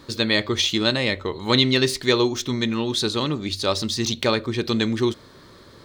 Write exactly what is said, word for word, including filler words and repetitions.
Zde mi jako šílený, jako, oni měli skvělou už tu minulou sezónu, víš co, já jsem si říkal, jako, že to nemůžou